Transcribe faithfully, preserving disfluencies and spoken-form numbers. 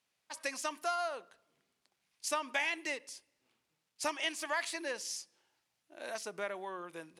I think some thug, some bandit, some insurrectionist. Uh, that's a better word than